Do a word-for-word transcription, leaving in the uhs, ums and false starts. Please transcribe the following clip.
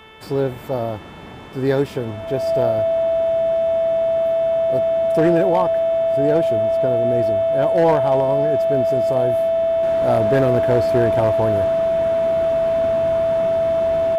Live uh, to the ocean, just uh, a three-minute walk to the ocean. It's kind of amazing. Or how long it's been since I've uh, been on the coast here in California.